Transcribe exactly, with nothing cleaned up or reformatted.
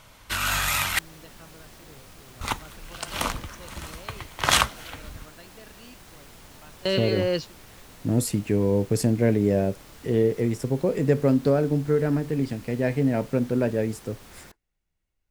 dejando la serie la última temporada, pues diréis, ¿os acordáis de Rick? Pues va a ser... No, si yo pues en realidad eh, he visto poco, de pronto algún programa de televisión que haya generado pronto lo haya visto.